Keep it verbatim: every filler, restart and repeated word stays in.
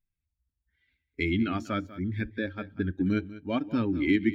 එයින් ආසා සිං හැත්තෑ හත් දෙනෙකුම වාර්තා වූයේ